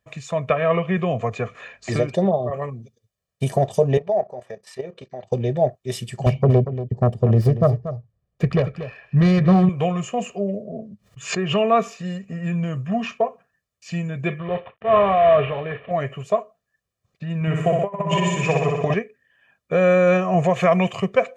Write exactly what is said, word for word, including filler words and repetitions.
qui sont derrière le rideau, on va dire. C'est c'est pas Exactement. voilà. Ils contrôlent les banques, en fait. C'est eux qui contrôlent les banques. Et si tu contrôles les banques, tu contrôles les États. C'est clair. Mais dans, dans le sens où ces gens-là, s'ils ils ne bougent pas, s'ils ne débloquent pas genre les fonds et tout ça, s'ils ne font pas bouger ce genre de projet, euh, on va faire notre perte.